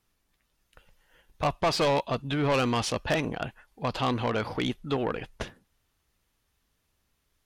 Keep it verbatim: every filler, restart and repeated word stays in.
Pappa sa att du har en massa pengar och att han har det skitdåligt.